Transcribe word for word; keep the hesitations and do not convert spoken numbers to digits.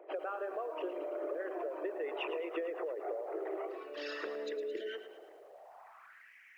About emotion, there's the vintage A J Foyt.